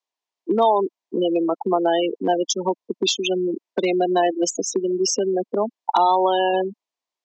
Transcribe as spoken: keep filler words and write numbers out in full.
No, neviem, ako má naj, najväčšiu hĺbku, píšu, že priemerná je dvestosedemdesiat metrov, ale